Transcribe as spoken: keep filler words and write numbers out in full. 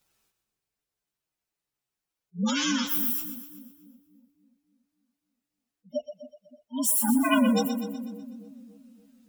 Yes. There's someone.